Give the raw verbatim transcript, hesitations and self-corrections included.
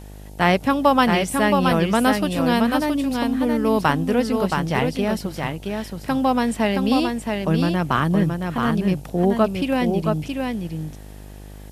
나의 평범한 나의 일상이 평범한 얼마나 일상이 소중한 얼마나 하나님 선물로 만들어진 것인지 알게 하소서. 평범한 삶이, 평범한 삶이 얼마나 많은 얼마나 하나님의 보호가, 하나님의 필요한, 보호가 필요한 일인지